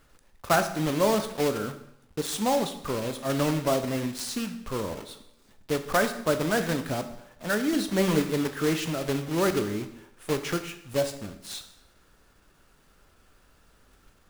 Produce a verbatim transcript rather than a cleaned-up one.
Classed in the lowest order, the smallest pearls are known by the name seed pearls. They're priced by the measuring cup and are used mainly in the creation of embroidery for church vestments.